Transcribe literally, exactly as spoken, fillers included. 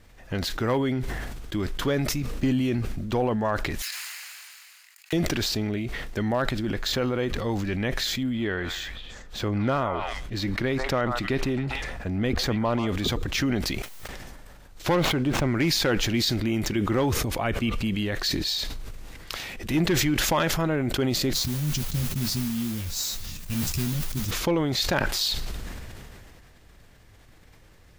and it's growing to a twenty billion dollar market. Interestingly, the market will accelerate over the next few years, so now is a great time to get in and make some money of this opportunity. Forrester did some research recently into the growth of I P P B Xs. It interviewed five hundred twenty-six larger companies in the U S and it came up with the following stats.